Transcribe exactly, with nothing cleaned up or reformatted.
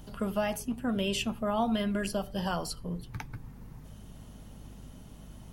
provides information for all members of the household.